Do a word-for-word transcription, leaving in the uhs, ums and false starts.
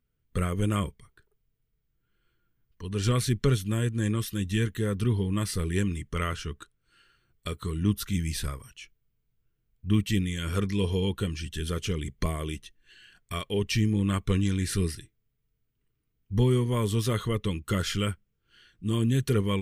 Práve naopak. Podržal si prst na jednej nosnej dierke a druhou nasal jemný prášok, ako ľudský vysávač. Dutiny a hrdlo ho okamžite začali páliť a oči mu naplnili slzy. Bojoval so záchvatom kašľa, no netrvalo